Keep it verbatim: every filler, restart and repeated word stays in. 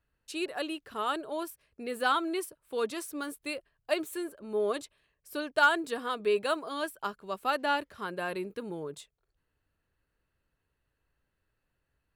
شیر علی خان اوس نظام نِس فوجس منٛز تہٕ أمۍ سٕنٛز موج سلطان جہاں بیگم ٲس اکھ وفادار خانٛدارِنۍ تہٕ موج۔